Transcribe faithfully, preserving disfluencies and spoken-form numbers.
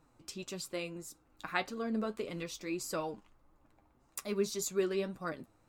teach us things. I had to learn about the industry, so it was just really important